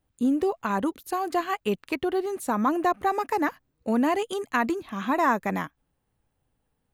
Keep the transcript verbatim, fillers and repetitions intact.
ᱤᱧ ᱫᱚ ᱟᱹᱨᱩᱵ ᱥᱟᱶ ᱡᱟᱦᱟᱸ ᱮᱴᱠᱮᱴᱚᱬᱮ ᱨᱤᱧ ᱥᱟᱢᱟᱝ ᱫᱟᱯᱨᱟᱢ ᱟᱠᱟᱱᱟ ᱚᱱᱟᱨᱮ ᱤᱧ ᱟᱹᱰᱤᱧ ᱦᱟᱦᱟᱲᱟ ᱟᱠᱟᱱᱟ ᱾